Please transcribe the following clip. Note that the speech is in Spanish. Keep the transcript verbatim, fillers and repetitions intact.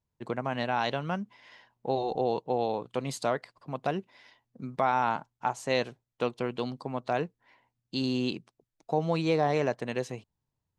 alguna manera Iron Man o, o, o Tony Stark como tal va a ser Doctor Doom como tal y cómo llega él a tener ese